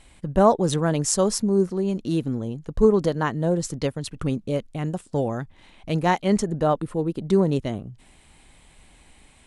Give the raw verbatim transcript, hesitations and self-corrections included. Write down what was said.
The belt was running so smoothly and evenly, the poodle did not notice the difference between it and the floor, and got into the belt before we could do anything.